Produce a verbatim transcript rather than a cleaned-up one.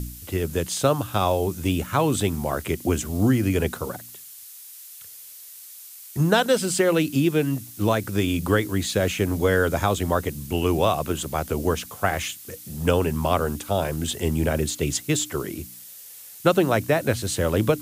that somehow the housing market was really going to correct. Not necessarily even like the Great Recession where the housing market blew up. It was about the worst crash known in modern times in United States history. Nothing like that necessarily, but